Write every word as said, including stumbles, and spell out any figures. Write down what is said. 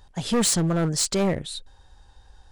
I hear someone on the stairs.